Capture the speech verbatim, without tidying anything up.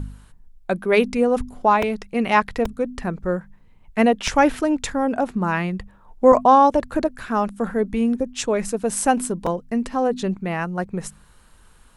A great deal of quiet, inactive good temper, and a trifling turn of mind were all that could account for her being the choice of a sensible, intelligent man like Mister